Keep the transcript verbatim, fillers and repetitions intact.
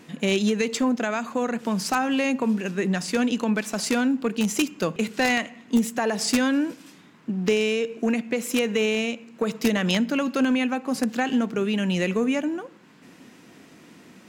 Eh, y de hecho un trabajo responsable, coordinación y conversación, porque insisto, esta instalación de una especie de cuestionamiento de la autonomía del Banco Central no provino ni del gobierno